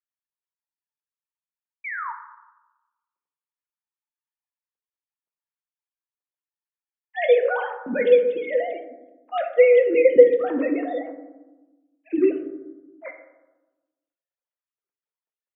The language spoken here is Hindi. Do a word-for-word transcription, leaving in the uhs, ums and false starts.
बड़ी अच्छी है और फिर मेरे दिल को बन गया है।